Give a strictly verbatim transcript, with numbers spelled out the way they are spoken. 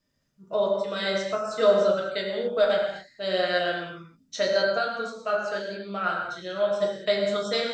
Ottima, è spaziosa perché comunque ehm, c'è da tanto spazio all'immagine, no? Se penso sempre